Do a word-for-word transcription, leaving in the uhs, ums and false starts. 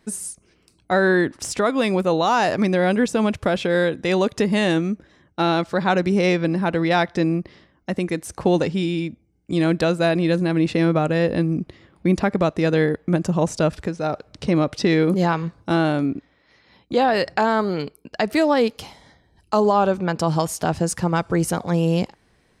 are struggling with a lot. I mean, they're under so much pressure. They look to him uh, for how to behave and how to react. And I think it's cool that he, you know, does that and he doesn't have any shame about it. And we can talk about the other mental health stuff because that came up too. Yeah. Um, yeah. Um, I feel like a lot of mental health stuff has come up recently.